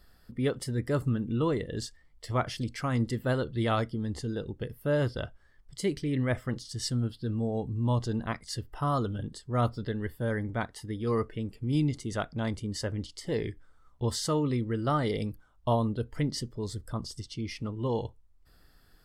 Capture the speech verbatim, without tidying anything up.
It'd be up to the government lawyers to actually try and develop the argument a little bit further, particularly in reference to some of the more modern Acts of Parliament, rather than referring back to the European Communities Act nineteen seventy-two, or solely relying on the principles of constitutional law.